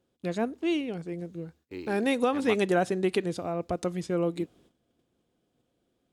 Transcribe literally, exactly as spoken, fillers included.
Ya kan? Wih, masih inget gue. Nah ini gue masih ngejelasin dikit nih soal patofisiologi.